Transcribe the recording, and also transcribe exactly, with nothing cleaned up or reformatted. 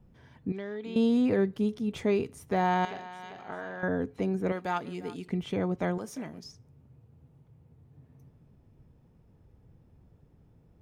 nerdy or geeky traits that are things that are about you that you can share with our listeners?